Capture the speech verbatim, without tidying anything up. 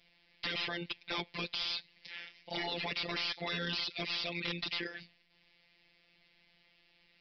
different outputs, all of which are squares of some integer.